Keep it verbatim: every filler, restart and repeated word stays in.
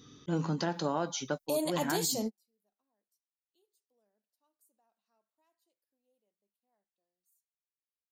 L'ho incontrato oggi dopo In due addition, anni.